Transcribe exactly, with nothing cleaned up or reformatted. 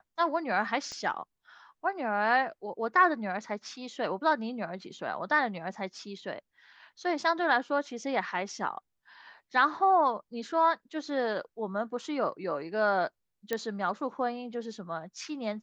但我女儿还小，我女儿我我大的女儿才七岁，我不知道你女儿几岁啊？我大的女儿才七岁，所以相对来说其实也还小。然后你说就是我们不是有有一个就是描述婚姻就是什么七年